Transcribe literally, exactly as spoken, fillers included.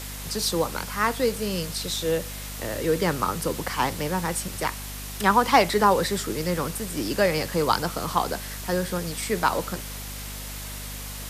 支持我嘛，他最近其实呃有点忙，走不开，没办法请假。然后他也知道我是属于那种自己一个人也可以玩得很好的，他就说你去吧，我可